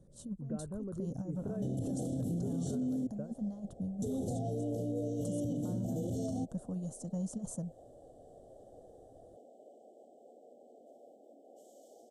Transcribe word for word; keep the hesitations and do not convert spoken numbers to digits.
She went quickly over our interesting details and even nagged me with questions to see if I remembered the day before yesterday's lesson.